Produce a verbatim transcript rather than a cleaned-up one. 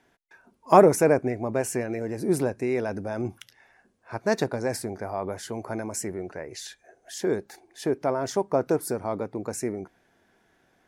Arról szeretnék ma beszélni, hogy az üzleti életben hát ne csak az eszünkre hallgassunk, hanem a szívünkre is. Sőt, sőt, talán sokkal többször hallgatunk a szívünkre.